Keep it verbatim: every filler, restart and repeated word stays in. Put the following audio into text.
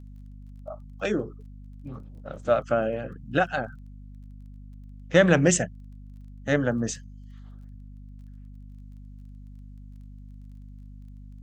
أيوه. ف ف لأ، هي ملمّسة، هي ملمّسة.